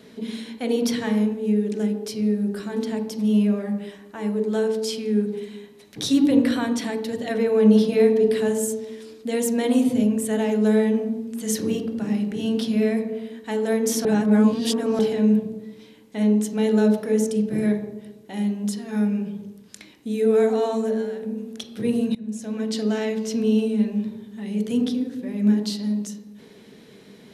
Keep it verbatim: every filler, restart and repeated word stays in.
Anytime you would like to contact me, or I would love to keep in contact with everyone here, because there's many things that I learned this week by being here. I learned so much about him, and my love grows deeper, and um, you are all uh, bringing him so much alive to me, and I thank you very much. And